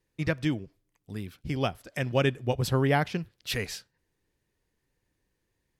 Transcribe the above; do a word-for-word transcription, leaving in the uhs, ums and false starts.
Abdul. Leave. He left. And what did what was her reaction? Chase.